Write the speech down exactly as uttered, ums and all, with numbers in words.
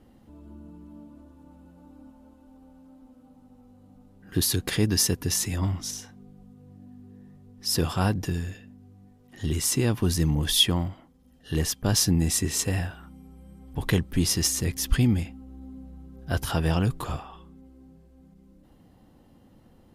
Le secret de cette séance sera de laisser à vos émotions l'espace nécessaire pour qu'elles puissent s'exprimer à travers le corps.